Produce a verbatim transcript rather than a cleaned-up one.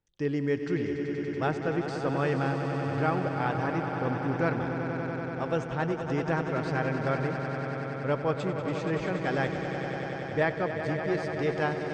टेलिमेट्रीले वास्तविक समयमा ग्राउन्ड आधारित कम्प्युटरमा अवस्थानिक डेटा प्रसारण गर्ने र पछि विश्लेषणका लागि ब्याकअप जिपिएस डेटा